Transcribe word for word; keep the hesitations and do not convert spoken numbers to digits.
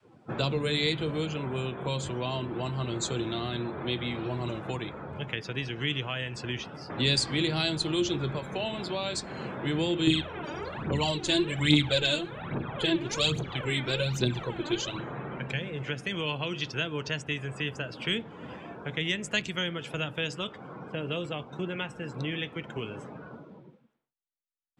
Double radiator version will cost around one hundred thirty-nine, maybe one hundred forty. Okay, so these are really high-end solutions. Yes, really high-end solutions. The performance-wise, we will be around ten degree better, ten to twelve degree better than the competition. Okay, interesting. We'll hold you to that. We'll test these and see if that's true. Okay, Jens, thank you very much for that first look. So those are Cooler Master's new liquid coolers.